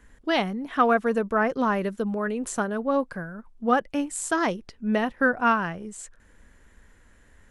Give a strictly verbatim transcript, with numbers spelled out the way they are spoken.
When, however, the bright light of the morning sun awoke her, what a sight met her eyes!